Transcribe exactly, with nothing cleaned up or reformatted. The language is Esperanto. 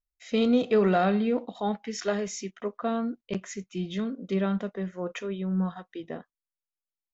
Fine Eŭlalio rompis la reciprokan ekscitiĝon, diranta per voĉo iom malrapida: